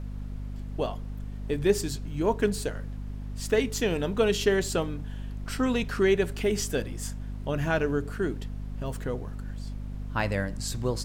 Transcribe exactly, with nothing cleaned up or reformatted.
Well, if this is your concern, stay tuned. I'm going to share some truly creative case studies on how to recruit healthcare workers. Hi there, this is Will